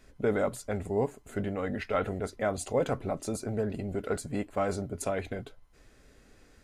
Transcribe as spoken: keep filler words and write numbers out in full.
Wettbewerbsentwurf für die Neugestaltung des Ernst-Reuter-Platzes in Berlin wird als wegweisend bezeichnet.